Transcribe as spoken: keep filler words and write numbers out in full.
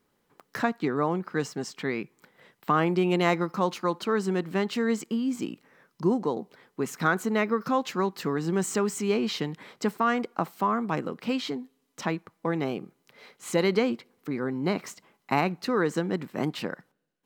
Cut your own Christmas tree. Finding an agricultural tourism adventure is easy. Google Wisconsin Agricultural Tourism Association to find a farm by location, type, or name. Set a date for your next ag tourism adventure.